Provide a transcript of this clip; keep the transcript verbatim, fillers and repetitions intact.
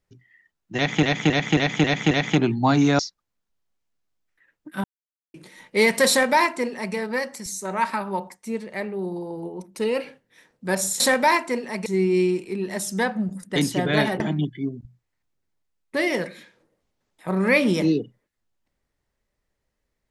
داخل اخر اخر اخر اخر اخر الميه. هي تشابهت الإجابات الصراحة، هو كتير قالوا طير بس تشابهت الأج... الأسباب انت بقى متشابهة. انهي فيهم؟ طير، حرية. طير